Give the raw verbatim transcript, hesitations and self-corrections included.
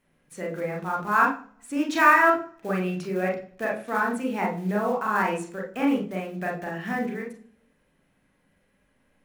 said Grandpapa. "See, child," pointing to it, but Phronsie had no eyes for anything but the hundreds